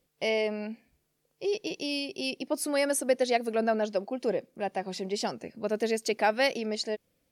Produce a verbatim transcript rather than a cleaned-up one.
Ym, i, i, i, I podsumujemy sobie też, jak wyglądał nasz Dom Kultury w latach osiemdziesiątych, bo to też jest ciekawe i myślę,